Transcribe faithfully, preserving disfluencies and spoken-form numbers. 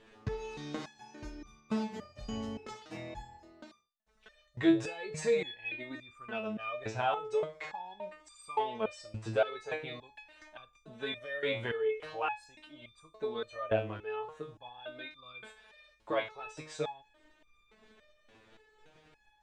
Good day to you, Andy with you for another Malgus Howard dot com song lesson. Today we're taking a look at the very, very classic You Took the Words Right Out of My Mouth by Meatloaf. Great classic song.